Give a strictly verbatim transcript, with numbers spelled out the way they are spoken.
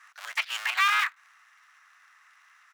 กูจะกินไหมล่ะ